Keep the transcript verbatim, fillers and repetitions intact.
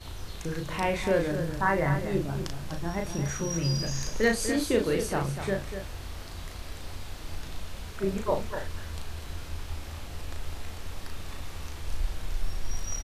就是拍摄的发源地吧，好像还挺出名的，它叫吸血鬼小镇。